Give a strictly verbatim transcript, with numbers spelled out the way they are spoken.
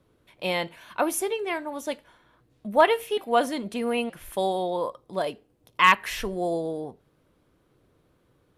And I was sitting there and I was like, what if he wasn't doing full, like, actual